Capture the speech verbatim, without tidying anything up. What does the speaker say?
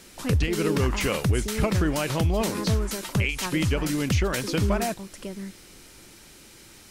David Arocho with Countrywide Home Loans, H B W Insurance and Finance.